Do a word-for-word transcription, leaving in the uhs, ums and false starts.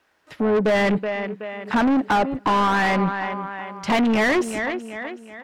We've been coming up on ten years